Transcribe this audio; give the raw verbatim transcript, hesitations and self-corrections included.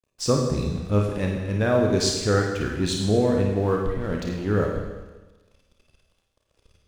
Something of an analogous character is more and more apparent in Europe.